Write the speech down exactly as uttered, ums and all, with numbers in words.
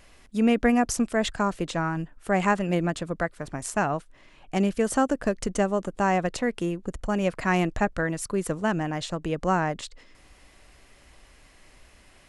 You may bring up some fresh coffee, John, for I haven't made much of a breakfast myself, and if you'll tell the cook to devil the thigh of a turkey with plenty of cayenne pepper and a squeeze of lemon, I shall be obliged.